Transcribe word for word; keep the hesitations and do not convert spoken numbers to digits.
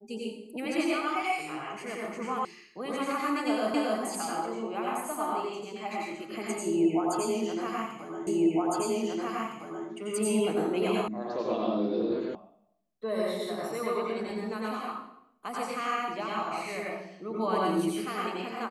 因为这天刚开始嘛，老师也不是忘记我跟你说他那个那个很巧，就是五月二十四号那一天开始去看金鱼，往前只能看海豚了，金鱼往前只能看海豚了，就是金鱼可能没有。对，是的，所以我就给他能听到跳，而且它比较好是，如果你去看没看到。